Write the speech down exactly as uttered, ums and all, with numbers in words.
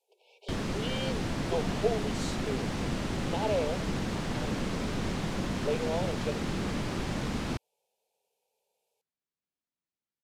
He breathed the Holy Spirit, not air. Later on, in